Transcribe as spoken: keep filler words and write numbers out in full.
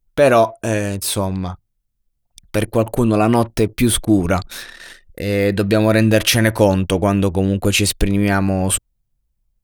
Però, eh, insomma, per qualcuno la notte è più scura e dobbiamo rendercene conto quando comunque ci esprimiamo su